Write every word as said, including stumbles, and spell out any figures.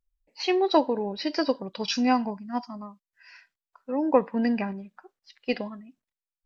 실무적으로, 실제적으로 더 중요한 거긴 하잖아. 그런 걸 보는 게 아닐까 싶기도 하네.